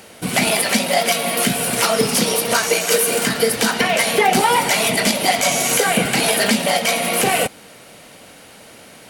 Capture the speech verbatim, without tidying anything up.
Say what?